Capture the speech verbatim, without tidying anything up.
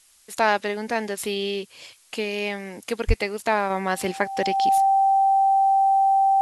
Estaba preguntando si que, mm, que por qué te gustaba más el Factor X.